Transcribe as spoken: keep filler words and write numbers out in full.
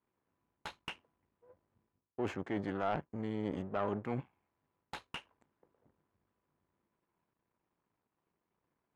oṣù kejìlá ní ìgbà ọdún.